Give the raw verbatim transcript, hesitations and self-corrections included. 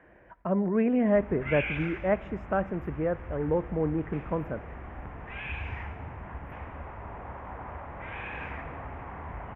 I'm really happy that we actually starting to get a lot more Nikon content.